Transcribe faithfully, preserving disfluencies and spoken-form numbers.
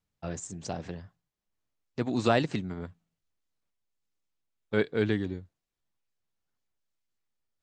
Davetsiz misafire. Ya bu uzaylı filmi mi? Ö- öyle geliyor.